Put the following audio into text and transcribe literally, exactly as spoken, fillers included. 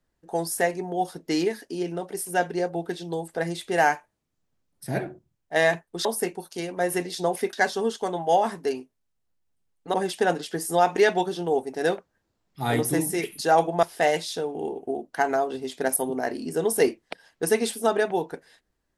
Consegue morder e ele não precisa abrir a boca de novo pra respirar. Sério? É, eu não sei por quê, mas eles não ficam. Cachorros, quando mordem, não respirando, eles precisam abrir a boca de novo, entendeu? Eu não Aí sei tu. se de alguma fecha o, o canal de respiração do nariz, eu não sei. Eu sei que eles precisam abrir a boca.